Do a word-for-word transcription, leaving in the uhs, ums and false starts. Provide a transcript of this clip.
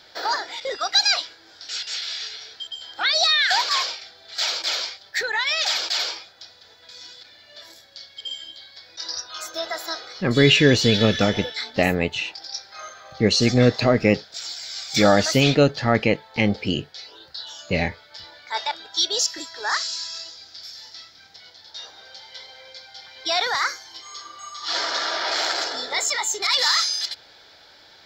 動かない。ファイヤー食らえ。ステータスアップ。I'm pretty sure a single target damage. Your single target. Your single target N P. There. 厳しくいくわ。やるわ。逃がしはしないわ。